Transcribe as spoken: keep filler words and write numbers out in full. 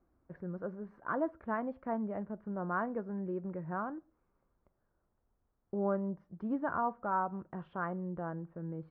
wechseln muss. Also es ist alles Kleinigkeiten, die einfach zum normalen, gesunden Leben gehören. Und diese Aufgaben erscheinen dann für mich